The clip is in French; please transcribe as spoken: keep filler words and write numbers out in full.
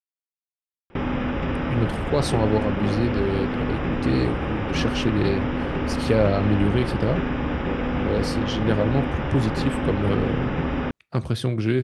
Une autre fois sans avoir abusé de, de réécouter ou de chercher les, ce qu'il y a à améliorer, et cetera. Euh, c'est généralement plus positif comme euh, impression que j'ai